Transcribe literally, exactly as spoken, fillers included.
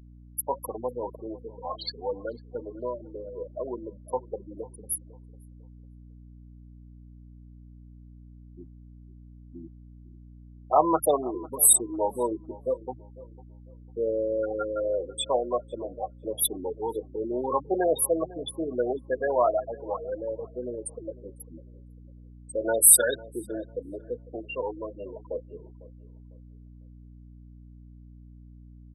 فكر مرة واثنين وثلاثة وعشرة، ولا انت من النوع اللي اول ما بتفكر بينفذ؟ عامة بص الموضوع يتفرق ان شاء الله تمام في نفس الموضوع ده تاني، وربنا ييسر لك نصيب. لو انت ناوي على حاجة معينة ربنا ييسر لك نصيب. فانا سعدت بمكالمتك وان شاء الله نلقاك.